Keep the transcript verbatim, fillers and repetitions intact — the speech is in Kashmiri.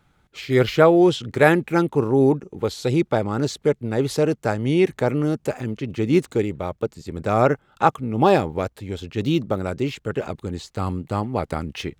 شیر شاہ اوس گرینڈ ٹرنک روڈ وصیح پیمانس پٮ۪ٹھ نوِ سرٕ تعمیٖر کرنہٕ تہٕ امِچہِ جدید کٲری باپتھ ذمہٕ دار، اکھ نمایاں وتھ یۄسہٕ جدید بنگلہ دیش پٮ۪ٹھٕ افغانستان تام واتان چھےٚ۔